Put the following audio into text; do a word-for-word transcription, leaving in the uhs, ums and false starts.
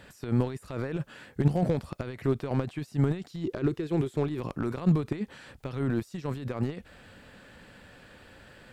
Maurice Ravel, une rencontre avec l'auteur Mathieu Simonet qui, à l'occasion de son livre Le Grain de beauté, paru le six janvier dernier,